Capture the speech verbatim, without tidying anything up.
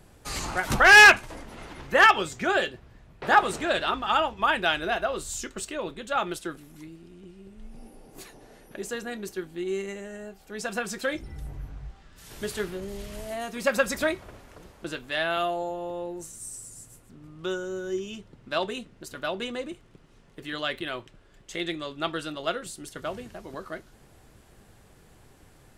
Crap, crap! That was good. That was good. I'm, I don't mind dying to that. That was super skilled. Good job, Mister V. How do you say his name? Mister V three seven seven six three? Mister V three seven seven six three? Was it Velby? Velby? Mister Velby, maybe? If you're like, you know, changing the numbers and the letters, Mister Velby, that would work, right?